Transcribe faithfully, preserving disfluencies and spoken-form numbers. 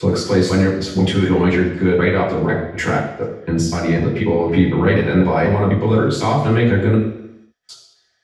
explains when you're going to going you're good right off the right track the inside and the people people write it and buy want to people that are soft and make they're gonna